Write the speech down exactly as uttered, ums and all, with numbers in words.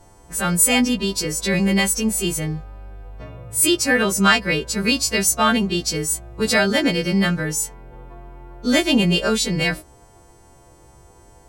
on sandy beaches during the nesting season. Sea turtles migrate to reach their spawning beaches, which are limited in numbers. Living in the ocean therefore